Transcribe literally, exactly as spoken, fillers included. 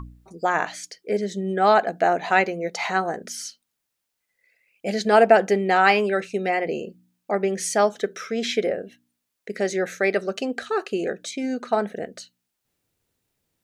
last. It is not about hiding your talents. It is not about denying your humanity or being self-depreciative because you're afraid of looking cocky or too confident.